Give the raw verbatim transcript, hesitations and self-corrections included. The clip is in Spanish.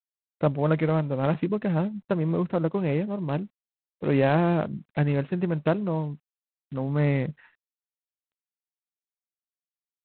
Tampoco la quiero abandonar así porque, ajá, también me gusta hablar con ella, normal. Pero ya a nivel sentimental no, no me,